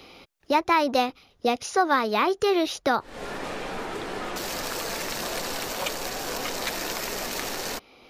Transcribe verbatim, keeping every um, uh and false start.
屋台で焼きそば焼いてる人。